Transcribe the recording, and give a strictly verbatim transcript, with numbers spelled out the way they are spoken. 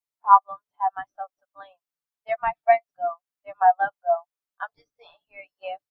problems, have myself to blame. There my friends go, there my love go. I'm just sitting here, yeah,